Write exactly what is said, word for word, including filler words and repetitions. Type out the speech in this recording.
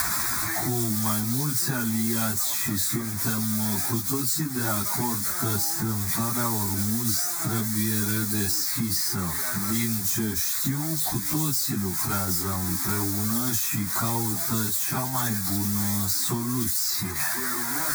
cu mai mulți aliați și suntem cu toții de acord că strâmtoarea Ormuz trebuie redeschisă. Din ce știu, cu toții lucrează împreună și caută cea mai bună soluție.